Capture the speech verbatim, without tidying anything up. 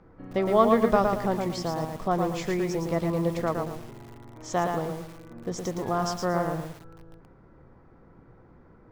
They wandered about the countryside, climbing trees and getting into trouble. Sadly, this didn't last forever.